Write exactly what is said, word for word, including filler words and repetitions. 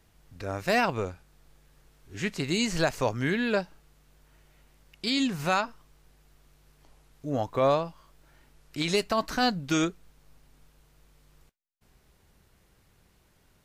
d'un verbe, j'utilise la formule « il va » ou encore « il est en train de ».